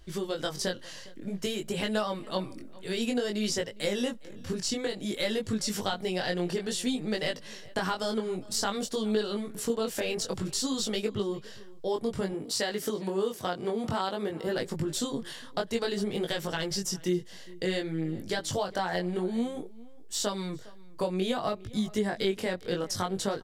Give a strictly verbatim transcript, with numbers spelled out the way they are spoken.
i fodbold, der fortalte, det, det handler om, om jo ikke nødvendigvis, at alle politimænd i alle politiforretninger er nogle kæmpe svin, men at der har været nogle sammenstød mellem fodboldfans og politiet, som ikke er blevet ordnet på en særlig fed måde fra nogle parter, men heller ikke fra politiet, og det var ligesom en reference til det. Øhm, jeg tror, der er nogen, som går mere op i det her A C A B eller tretten tolv